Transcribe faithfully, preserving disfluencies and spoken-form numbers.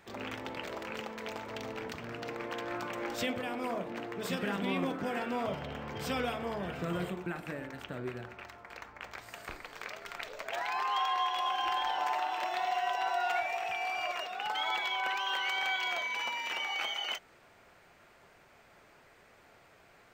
Siempre amor. Nosotros Siempre amor. vivimos por amor. Solo amor. Todo es un placer en esta vida.